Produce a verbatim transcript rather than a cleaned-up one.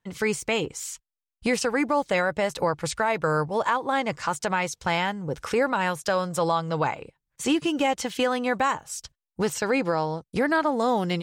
and free space. Your Cerebral therapist or prescriber will outline a customized plan with clear milestones along the way, so you can get to feeling your best. With Cerebral, you're not alone in